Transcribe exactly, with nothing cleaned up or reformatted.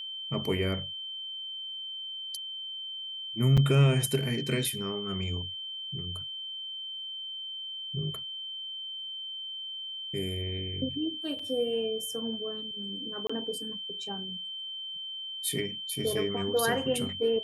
apoyar. Nunca he, tra- he traicionado a un amigo, nunca, nunca. Eh, Dijiste que sos un buen, una buena persona escuchando, sí, sí, sí, pero me cuando gusta alguien escuchar. te